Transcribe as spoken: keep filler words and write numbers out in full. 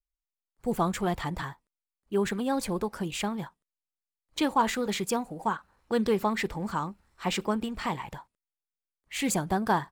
不妨出来谈谈，有什么要求都可以商量。这话说的是江湖话，问对方是同行还是官兵派来的。是想单干，